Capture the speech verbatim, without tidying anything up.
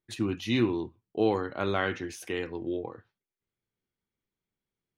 to a duel or a larger-scale war.